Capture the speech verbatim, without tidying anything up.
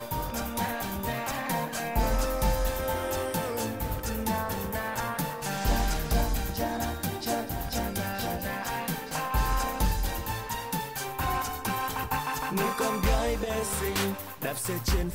Người con gái bé xinh đạp xe trên